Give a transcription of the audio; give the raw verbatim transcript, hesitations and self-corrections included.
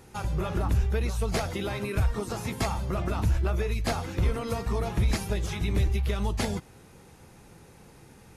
Bla bla, per i soldati là in Iraq cosa si fa? Bla bla, la verità io non l'ho ancora vista e ci dimentichiamo tutti.